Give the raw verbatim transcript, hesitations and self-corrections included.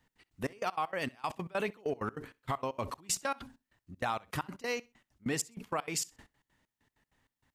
They are, in alphabetical order, Carlo Acquista, Dow DeConte, Misty Price,